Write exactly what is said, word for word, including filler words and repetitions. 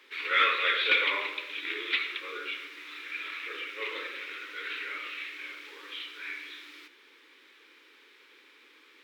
Well, as I've said often to you and others, President Pope,